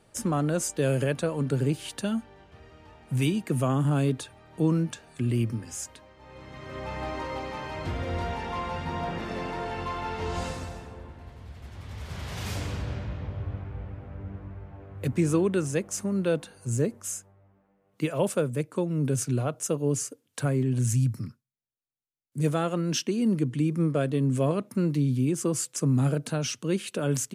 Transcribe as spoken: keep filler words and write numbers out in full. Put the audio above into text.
des Mannes, der Retter und Richter, Weg, Wahrheit und Leben ist. Episode sechshundertsechs, die Auferweckung des Lazarus, Teil sieben. Wir waren stehen geblieben bei den Worten, die Jesus zu Martha spricht, als